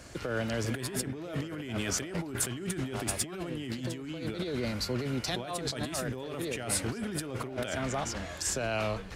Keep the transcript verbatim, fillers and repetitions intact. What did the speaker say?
В газете было объявление: требуются люди для тестирования видеоигр. Платим по десять долларов в час. Выглядело круто.